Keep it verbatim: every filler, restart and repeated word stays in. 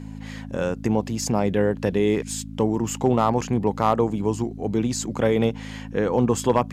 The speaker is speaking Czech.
Timothy Snyder, tedy s tou ruskou námořní blokádou vývozu obilí z Ukrajiny, on doslova